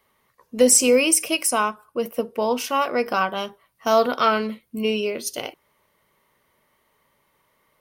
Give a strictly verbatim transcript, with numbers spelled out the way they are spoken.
The series kicks off with the Bullshot Regatta held on New Year's Day.